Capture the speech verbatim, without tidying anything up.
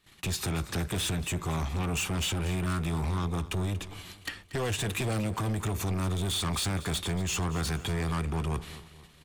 Tisztelettel köszöntjük a Marosvásárhelyi Rádió hallgatóit. Jó estét kívánok, a mikrofonnál az Összhang szerkesztő műsorvezetője, Nagy Bodor